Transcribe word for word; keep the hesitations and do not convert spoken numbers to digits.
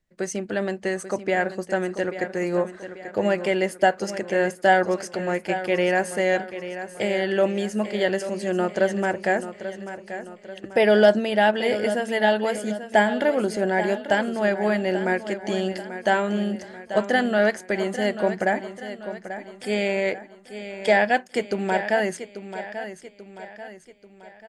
pues simplemente es copiar justamente lo que te digo, como de que el estatus que te da Starbucks, como de que querer hacer eh, lo mismo que ya les funcionó a otras marcas, pero lo admirable es hacer algo así tan revolucionario, tan nuevo en el marketing, tan otra nueva experiencia de compra, que, que haga que tu marca des